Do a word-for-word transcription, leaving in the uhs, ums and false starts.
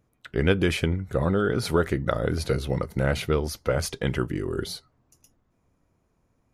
In addition, Garner is recognized as one of Nashville's best interviewers.